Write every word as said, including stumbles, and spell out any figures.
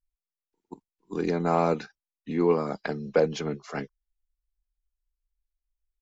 Leonhard Euler and Benjamin Franklin.